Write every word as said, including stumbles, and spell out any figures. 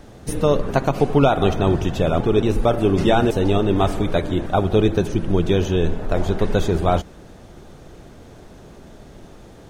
Jest to taka popularność nauczyciela, który jest bardzo lubiany, ceniony, ma swój taki autorytet wśród młodzieży, także to też jest ważne.